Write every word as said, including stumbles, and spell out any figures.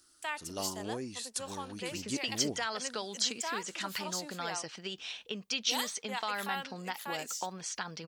taart te bestellen. Want ik wil gewoon deze speak to Dallas Goldtooth, who is a campaign organizer for the Indigenous ja? Environmental ja, ga, Network ga on the Standing